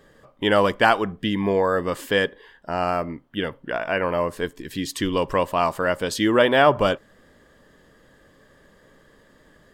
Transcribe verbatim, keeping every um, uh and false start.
You know, like that would be more of a fit. Um, you know, I don't know if, if if he's too low profile for F S U right now, but